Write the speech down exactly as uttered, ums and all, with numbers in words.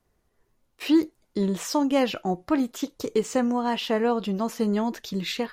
Puis il s'engage en politique et s'amourache alors d'une enseignante qu'il cherche